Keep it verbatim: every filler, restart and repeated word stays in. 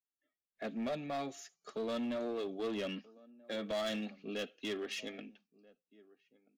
At Monmouth, Colonel William Irvine led the regiment.